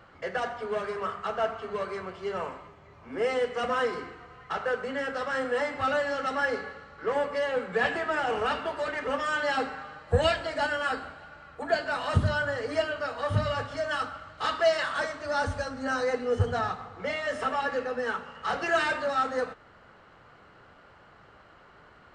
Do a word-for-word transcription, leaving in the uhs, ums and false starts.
එදත් කිව්වා වගේම අදත් කිව්වා වගේම කියනවා මේ තමයි අද දිනේ තමයි මේ පළවෙනි තමයි ලෝකයේ වැඩිම රතු කොටි ප්‍රමාණයක් කෝටි ගණනක් උඩට ඔසවන ඉහළට ඔසවලා කියන අපේ අයිතිවාසිකම් දිනා ගැනීම සඳහා මේ සමාජ ක්‍රමය අධිරාජ්‍යවාදය